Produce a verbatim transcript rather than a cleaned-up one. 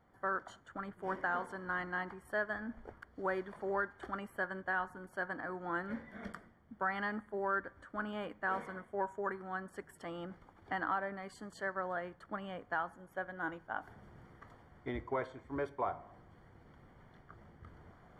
Birch, twenty-four thousand nine hundred ninety-seven dollars. Wade Ford, twenty-seven thousand seven hundred one dollars. Brannon Ford, twenty-eight thousand four hundred forty-one dollars and sixteen cents. And AutoNation Chevrolet, twenty-eight thousand seven hundred ninety-five dollars. Any questions for Miz Black?